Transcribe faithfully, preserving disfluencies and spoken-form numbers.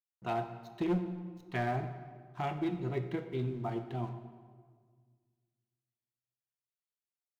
that still stand had been erected in Bytown.